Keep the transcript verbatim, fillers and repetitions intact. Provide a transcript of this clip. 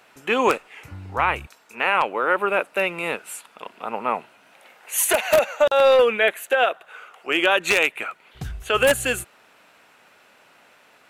Do it right now, wherever that thing is. I don't, I don't know. So next up, we got Jacob. So this is